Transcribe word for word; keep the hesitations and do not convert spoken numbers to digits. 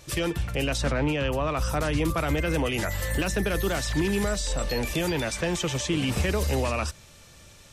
En la serranía de Guadalajara y en Parameras de Molina. Las temperaturas mínimas, atención, en ascenso, eso sí, ligero en Guadalajara.